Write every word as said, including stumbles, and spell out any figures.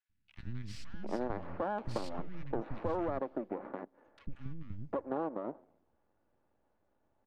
And a fast man is so radically different that Norma